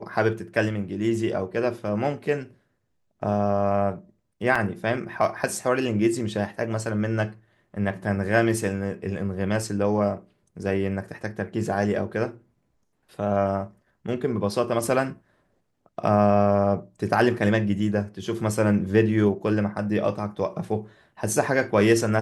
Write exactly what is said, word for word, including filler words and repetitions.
وحابب تتكلم انجليزي او كده، فممكن آه يعني فاهم، ح- حاسس حوار الانجليزي مش هيحتاج مثلا منك انك تنغمس ال- الانغماس اللي هو زي انك تحتاج تركيز عالي او كده. فممكن ببساطة مثلا آه تتعلم كلمات جديدة، تشوف مثلا فيديو كل ما حد يقطعك توقفه. حاسسها حاجة كويسة انها